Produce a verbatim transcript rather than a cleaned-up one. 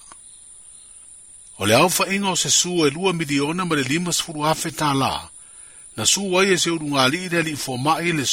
O le au whainga o se sua e lua miliona ma le lima sfuru afe tā la, na sua e se urunga li i le li fomai le